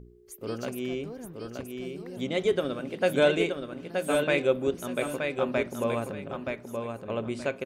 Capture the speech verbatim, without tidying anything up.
turun lagi, turun lagi. Gini aja teman-teman, kita gali, teman-teman, kita sampai gabut, sampai sampai sampai ke bawah, sampai ke bawah. Kalau bisa